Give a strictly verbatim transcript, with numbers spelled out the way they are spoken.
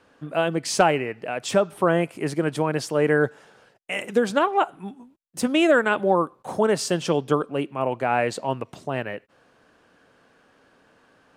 I'm excited. Uh, Chubb Frank is going to join us later. There's not a lot, to me, there are not more quintessential dirt late model guys on the planet